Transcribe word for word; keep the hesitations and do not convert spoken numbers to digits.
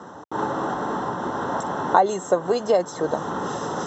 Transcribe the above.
алиса выйди отсюда